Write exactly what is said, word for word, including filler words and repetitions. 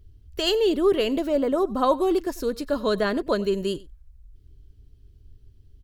తేనీరు రెండువేలలో భౌగోళిక సూచిక హోదాను పొందింది.